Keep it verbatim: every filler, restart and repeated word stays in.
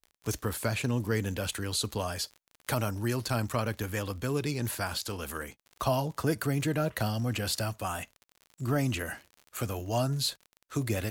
with professional-grade industrial supplies, count on real-time product availability and fast delivery. Call, click Grainger dot com, or just stop by. Grainger, for the ones who get it